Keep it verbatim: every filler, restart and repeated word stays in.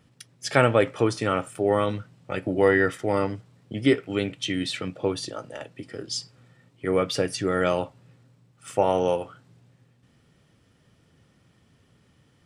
it's kind of like posting on a forum, like Warrior Forum. You get link juice from posting on that because your website's U R L follow